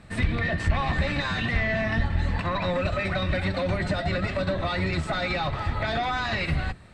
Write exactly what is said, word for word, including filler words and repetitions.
Okay na din. Oo, wala pa yung down budget over sa ating labi pa daw kayo isayaw. Caroline!